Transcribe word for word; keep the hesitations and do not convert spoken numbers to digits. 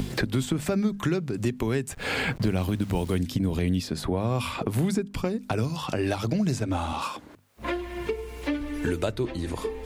de ce fameux club des poètes de la rue de Bourgogne qui nous réunit ce soir. Vous êtes prêts ? Alors, largons les amarres. Le bateau ivre.